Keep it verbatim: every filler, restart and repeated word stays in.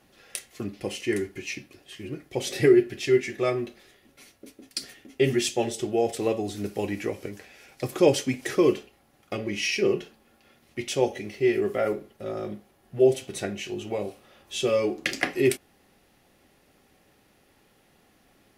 from the posterior, excuse me, posterior pituitary gland in response to water levels in the body dropping. Of course, we could and we should be talking here about um, water potential as well. So if